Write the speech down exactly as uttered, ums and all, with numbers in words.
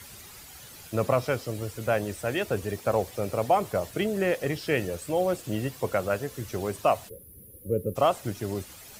На прошедшем заседании Совета директоров Центробанка приняли решение снова снизить показатель ключевой ставки. В этот раз ключевую